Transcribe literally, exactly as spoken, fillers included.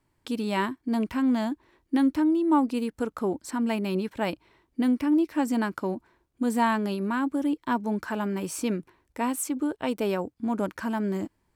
गिरिया नोंथांनो नोंथांनि मावगिरिफोरखौ सामलायनायनिफ्राय नोंथांनि खाजोनाखौ मोजाङै माबोरै आबुं खालामनायसिम गासिबो आयदायाव मदद खालामनो